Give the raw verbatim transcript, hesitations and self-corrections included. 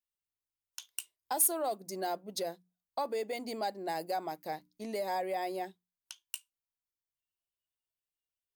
Aso Rock dị n'Abuja, ọ bụ ebe ndị mmadụ na-aga maka ilegharị anya.